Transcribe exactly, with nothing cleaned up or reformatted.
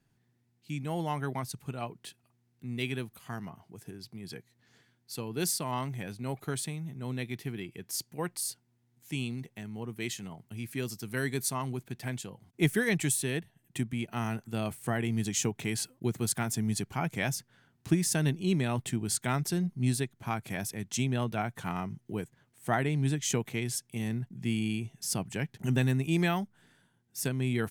he no longer wants to put out negative karma with his music. So this song has no cursing, no negativity. It's sports themed and motivational. He feels it's a very good song with potential. If you're interested to be on the Friday Music Showcase with Wisconsin Music Podcast, please send an email to wisconsin music podcast at gmail dot com with Friday Music Showcase in the subject. And then in the email, send me your